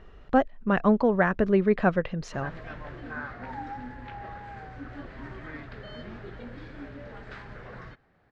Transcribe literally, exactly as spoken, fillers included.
But my uncle rapidly recovered himself.